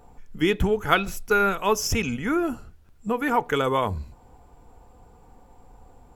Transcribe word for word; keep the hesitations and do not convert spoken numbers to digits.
Vi tok helst av Silju når vi hakkelever.